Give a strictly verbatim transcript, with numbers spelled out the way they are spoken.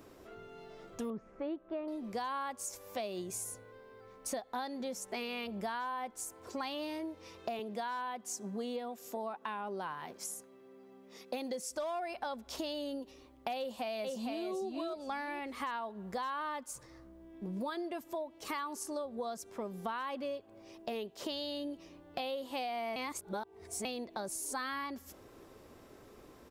through seeking God's face to understand God's plan and God's will for our lives. In the story of King Ahaz, Ahaz you will learn how God's wonderful counselor was provided, and King Ahaz sent a sign